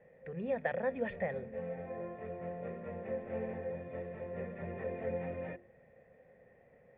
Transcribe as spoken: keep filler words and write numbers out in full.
Sintonia de Ràdio Estel.